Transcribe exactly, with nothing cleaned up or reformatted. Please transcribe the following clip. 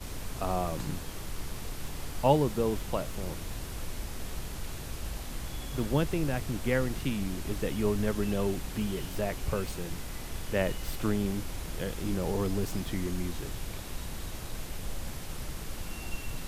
um, all of those platforms. The one thing that I can guarantee you is that you'll never know the exact person that stream, uh, you know, or listen to your music.